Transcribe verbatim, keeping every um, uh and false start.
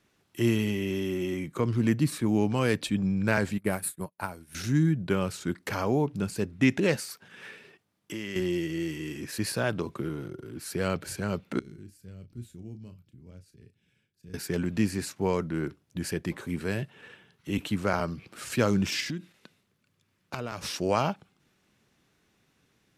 Et comme je l'ai dit, ce roman est une navigation à vue dans ce chaos, dans cette détresse. Et c'est ça, donc euh, c'est un, c'est un peu, c'est un peu ce roman, tu vois. C'est, c'est, c'est le désespoir de, de cet écrivain et qui va faire une chute à la fois